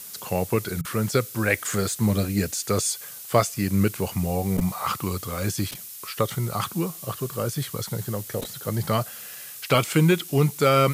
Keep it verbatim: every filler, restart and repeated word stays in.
Corporate Influencer Breakfast moderiert, das fast jeden Mittwochmorgen um acht Uhr dreißig stattfindet. acht Uhr? acht Uhr dreißig? Ich weiß gar nicht genau, glaubst du gerade nicht da. Stattfindet. Und äh,